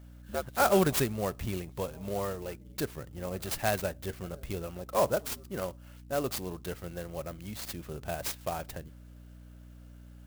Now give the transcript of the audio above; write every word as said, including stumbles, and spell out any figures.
I wouldn't say more appealing, but more like different. You know, it just has that different appeal that I'm like, oh, that's, you know, that looks a little different than what I'm used to for the past five, ten years.